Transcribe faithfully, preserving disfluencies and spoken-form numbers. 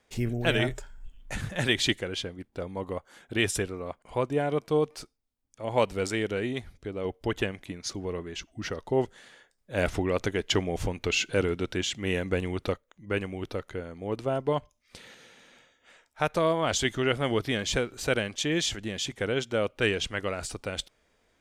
hívóját. Elég, elég sikeresen vitte a maga részéről a hadjáratot. A hadvezérei, például Potyemkin, Szuvorov és Usakov elfoglaltak egy csomó fontos erődöt, és mélyen benyúltak, benyomultak Moldvába. Hát a második József nem volt ilyen szerencsés, vagy ilyen sikeres, de a teljes megaláztatást